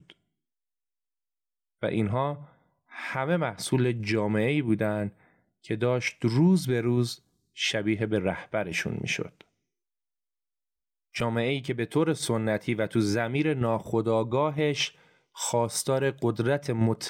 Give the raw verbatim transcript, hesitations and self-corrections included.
و اینها همه محصول جامعه‌ای بودن که داشت روز به روز شبیه به رهبرشون میشد. جامعه‌ای که به طور سنتی و تو ضمیر ناخودآگاهش خواستار قدرت مطلق